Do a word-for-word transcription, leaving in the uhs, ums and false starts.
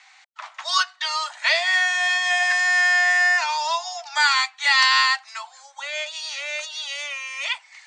What the hell? Oh my God, no way.